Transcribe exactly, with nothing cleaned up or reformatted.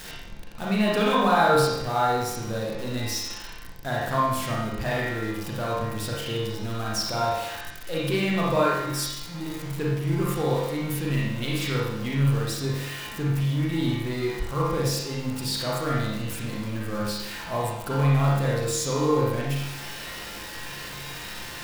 I mean, I don't know why I was surprised that Innis uh, comes from the pedigree of developing for such games as No Man's Sky. A game about its, the beautiful, infinite nature of the universe, the, the beauty, the purpose in discovering an infinite universe, of going out there as a solo adventure.